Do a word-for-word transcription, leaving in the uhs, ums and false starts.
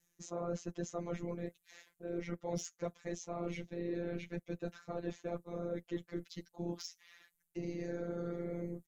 Ça, c'était ça ma journée. Euh, je pense qu'après ça, je vais, euh, je vais peut-être aller faire euh, quelques petites courses et, euh,